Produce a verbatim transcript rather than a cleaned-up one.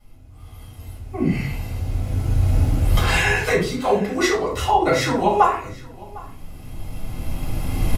这皮狗不是我偷的，是我买的。